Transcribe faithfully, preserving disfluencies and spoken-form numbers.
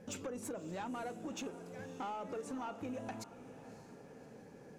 कुछ परिश्रम या हमारा कुछ परिश्रम आपके लिए अच्छा